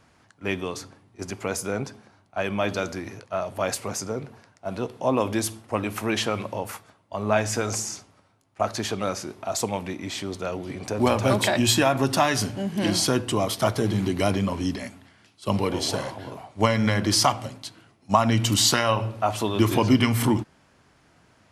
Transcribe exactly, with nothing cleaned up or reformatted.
Lagos is the president. I emerged as the uh, vice president. And all of this proliferation of unlicensed practitioners are some of the issues that we intend well, to tackle. Well, okay. You see, advertising mm-hmm. is said to have started in the Garden of Eden. Somebody oh, said, wow, wow. when uh, the serpent managed to sell Absolutely. the forbidden fruit.